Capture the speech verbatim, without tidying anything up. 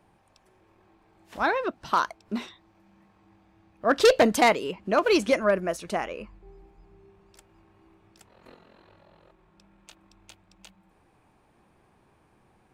Why do I have a pot? We're keeping Teddy. Nobody's getting rid of Mister Teddy.